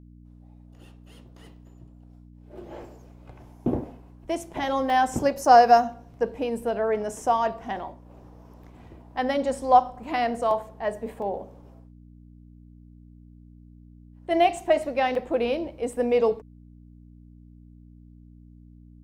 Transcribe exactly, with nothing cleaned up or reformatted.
This panel now slips over the pins that are in the side panel, and then just lock the cams off as before. The next piece we're going to put in is the middle